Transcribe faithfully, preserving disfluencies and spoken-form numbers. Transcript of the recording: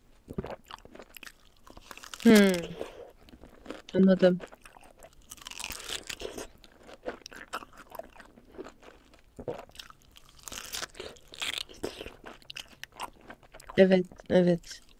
Hımm. Anladım. Evet, evet.